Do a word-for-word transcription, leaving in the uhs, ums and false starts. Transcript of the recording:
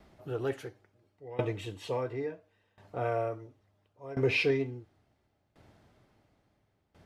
the electric windings inside here. Um, I machine